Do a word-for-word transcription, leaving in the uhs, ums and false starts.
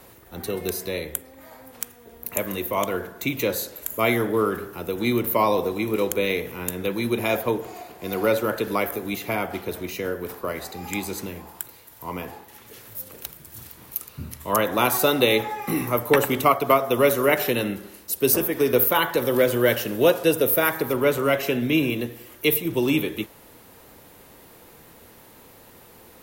until this day. Heavenly Father, teach us by your word uh, that we would follow, that we would obey, uh, and that we would have hope in the resurrected life that we have because we share it with Christ. In Jesus' name, amen. All right, last Sunday, of course, we talked about the resurrection and specifically the fact of the resurrection. What does the fact of the resurrection mean if you believe it?